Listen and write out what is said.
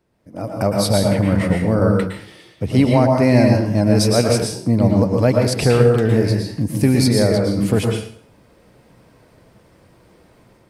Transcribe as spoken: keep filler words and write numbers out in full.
outside commercial work. But he walked in, and this, I just, you know, liked his character, his enthusiasm, first